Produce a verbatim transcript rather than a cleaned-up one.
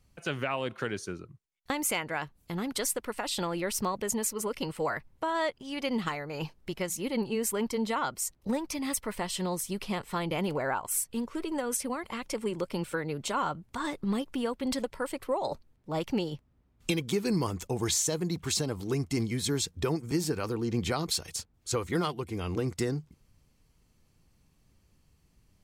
That's a valid criticism. I'm Sandra, and I'm just the professional your small business was looking for. But you didn't hire me because you didn't use LinkedIn Jobs. LinkedIn has professionals you can't find anywhere else, including those who aren't actively looking for a new job, but might be open to the perfect role, like me. In a given month, over seventy percent of LinkedIn users don't visit other leading job sites. So if you're not looking on LinkedIn...